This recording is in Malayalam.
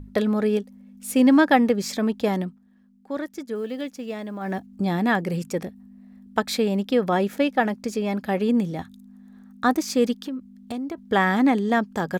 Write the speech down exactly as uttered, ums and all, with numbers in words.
ഹോട്ടൽ മുറിയിൽ സിനിമ കണ്ട് വിശ്രമിക്കാനും കുറച്ച് ജോലികൾ ചെയ്യാനുമാണ് ഞാൻ ആഗ്രഹിച്ചത്, പക്ഷേ എനിക്ക് വൈഫൈ കണക്റ്റുചെയ്യാൻ കഴിയുന്നില്ല. അത് ശരിക്കും എൻറെ പ്ലാനെല്ലാം തകർത്തു.